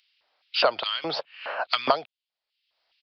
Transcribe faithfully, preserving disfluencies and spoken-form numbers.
Sometimes a monkey